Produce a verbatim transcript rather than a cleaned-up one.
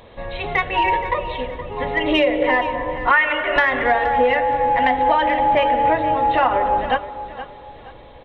She sent me here to fetch you. Listen here, Captain. I'm in command around here, and my squadron has taken personal charge.